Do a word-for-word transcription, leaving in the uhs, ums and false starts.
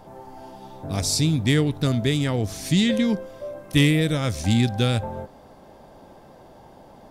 Assim deu também ao Filho ter a vida